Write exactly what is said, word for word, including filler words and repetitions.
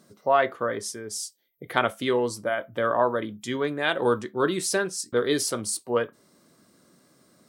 supply crisis, it kind of feels that they're already doing that? Or do, or do you sense there is some split?